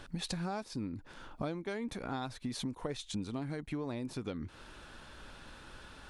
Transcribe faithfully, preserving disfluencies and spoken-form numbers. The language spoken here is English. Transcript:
Mister Harton, I am going to ask you some questions and I hope you will answer them.